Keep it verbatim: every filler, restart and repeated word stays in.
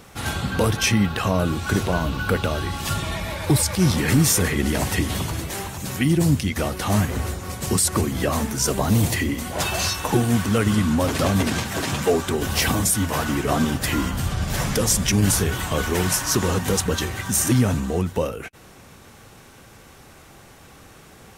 बरछी ढाल कृपान कटारे उसकी यही सहेलियां थी। वीरों की गाथाएं उसको याद ज़बानी थी। खूब लड़ी मर्दानी वो तो झांसी वाली रानी थी। दस जून से हर रोज सुबह दस बजे ज़ी अनमोल पर।